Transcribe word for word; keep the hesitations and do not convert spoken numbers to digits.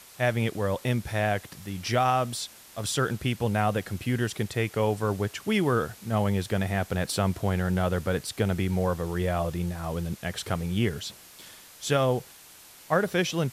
having it where it'll impact the jobs of certain people now that computers can take over, which we were knowing is going to happen at some point or another, but it's going to be more of a reality now in the next coming years. So artificial